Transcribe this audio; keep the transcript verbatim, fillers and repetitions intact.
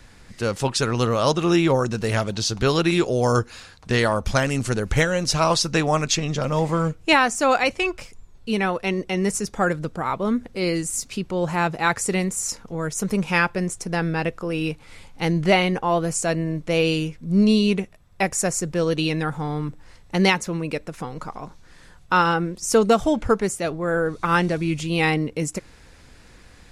uh, folks that are a little elderly, or that they have a disability, or they are planning for their parents' house that they want to change on over? Yeah, so I think, you know, and, and this is part of the problem, is people have accidents or something happens to them medically, and then all of a sudden they need accessibility in their home, and that's when we get the phone call. Um, so the whole purpose that we're on W G N is to